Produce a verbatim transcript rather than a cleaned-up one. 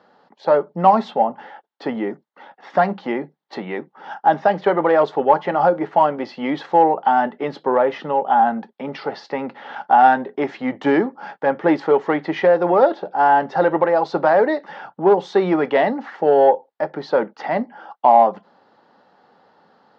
So nice one to you. Thank you to you. And thanks to everybody else for watching. I hope you find this useful and inspirational and interesting. And if you do, then please feel free to share the word and tell everybody else about it. We'll see you again for episode ten of